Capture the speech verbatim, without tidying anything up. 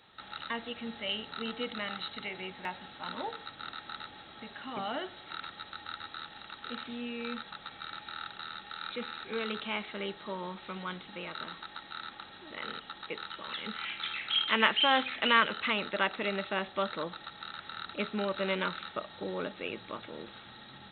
As you can see, we did manage to do these without a funnel, because if you just really carefully pour from one to the other, then it's fine. And that first amount of paint that I put in the first bottle is more than enough for all of these bottles.